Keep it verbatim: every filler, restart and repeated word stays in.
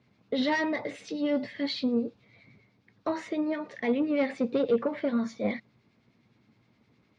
Jeanne Siaud-Fachini, enseignante à l'université et conférencière.